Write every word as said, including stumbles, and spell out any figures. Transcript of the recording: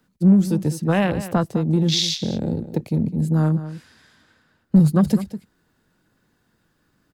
змусити себе стати більш таким, не знаю, ну, знов-таки